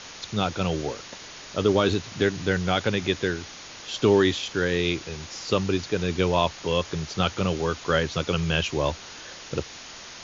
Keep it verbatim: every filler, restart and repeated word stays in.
it's not going to work. Otherwise, it's, they're they're not going to get their story straight, and somebody's going to go off book, and it's not going to work right. It's not going to mesh well. But if